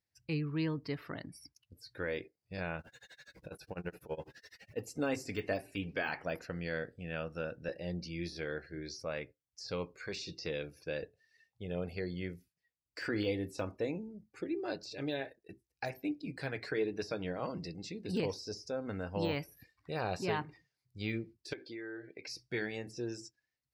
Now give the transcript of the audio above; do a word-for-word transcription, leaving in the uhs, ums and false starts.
a real difference. That's great. Yeah, that's wonderful. It's nice to get that feedback, like from your, you know, the, the end user who's like so appreciative that, you know, and here you've created something pretty much. I mean, I, I think you kind of created this on your own, didn't you? This yes. whole system and the whole, yes. yeah. So yeah. you took your experiences,